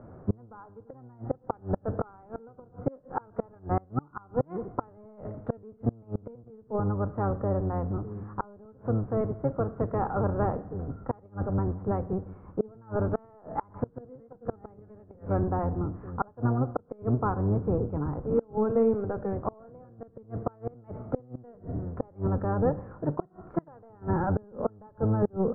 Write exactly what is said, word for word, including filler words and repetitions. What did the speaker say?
പിന്നെ ഭാഗ്യത്തിന് എന്നായിട്ട് പണ്ടത്തെ പ്രായമുള്ള കുറച്ച് ആൾക്കാരുണ്ടായിരുന്നു. അവര് പഴയ ട്രഡീഷൻ മെയിൻറ്റെയിൻ ചെയ്ത് പോകുന്ന കുറച്ച് ആൾക്കാരുണ്ടായിരുന്നു. അവരോട് സംസാരിച്ച് കുറച്ചൊക്കെ അവരുടെ കാര്യങ്ങളൊക്കെ മനസ്സിലാക്കി. ഈവൻ അവരുടെ ആക്സസറീസ് ഒക്കെ ഭയങ്കര ഡിഫറെൻ്റ് ആയിരുന്നു. അതൊക്കെ നമ്മൾ പ്രത്യേകം പറഞ്ഞ് ചെയ്യിക്കണമായിരുന്നു. ഈ ഓലയും ഇതൊക്കെ ഓലയുണ്ട്, പിന്നെ പഴയ മെറ്റലിൻ്റെ കാര്യങ്ങളൊക്കെ. അത് ഒരു കൊച്ചു കടയാണ് അത് ഉണ്ടാക്കുന്ന ഒരു